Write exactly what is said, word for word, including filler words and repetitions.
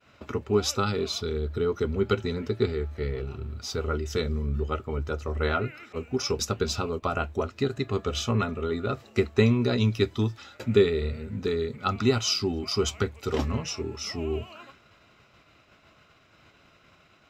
La propuesta es, eh, creo que muy pertinente que, que se realice en un lugar como el Teatro Real. El curso está pensado para cualquier tipo de persona, en realidad, que tenga inquietud de, de ampliar su, su espectro, ¿no? su, su